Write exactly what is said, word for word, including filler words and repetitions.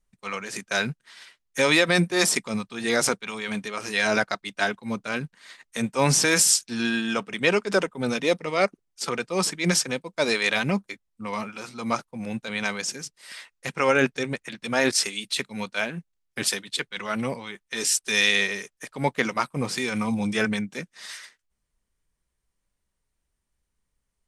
colores y tal. Eh, Obviamente, si cuando tú llegas a Perú, obviamente vas a llegar a la capital como tal. Entonces, lo primero que te recomendaría probar, sobre todo si vienes en época de verano, que lo, lo es lo más común también a veces, es probar el, tem- el tema del ceviche como tal. El ceviche peruano, o- este, es como que lo más conocido, ¿no? Mundialmente.